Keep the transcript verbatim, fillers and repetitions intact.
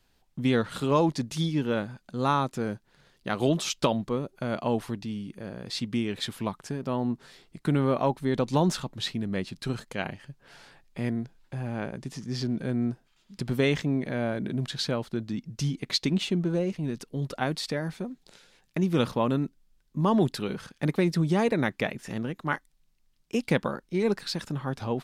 weer grote dieren laten ja, rondstampen uh, over die uh, Siberische vlakte, dan kunnen we ook weer dat landschap misschien een beetje terugkrijgen. En uh, dit, dit is een, een de beweging uh, noemt zichzelf de, de de-extinction beweging, het ontuitsterven. En die willen gewoon een mammoet terug. En ik weet niet hoe jij daarnaar kijkt, Hendrik, maar ik heb er eerlijk gezegd een hard hoofd